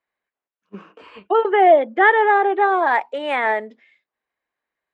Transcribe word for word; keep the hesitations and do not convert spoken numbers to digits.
Move it, da da da da da, and